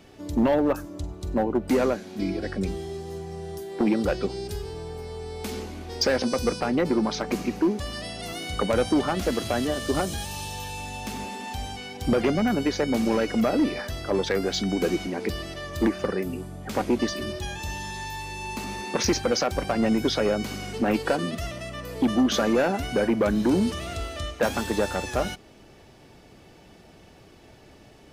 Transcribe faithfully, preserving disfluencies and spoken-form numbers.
nol lah, nol rupiah lah di rekening. Puyeng nggak tuh? Saya sempat bertanya di rumah sakit itu kepada Tuhan, saya bertanya, Tuhan, bagaimana nanti saya memulai kembali ya kalau saya sudah sembuh dari penyakit liver ini, hepatitis ini? Persis pada saat pertanyaan itu saya naikkan ibu saya dari Bandung datang ke Jakarta.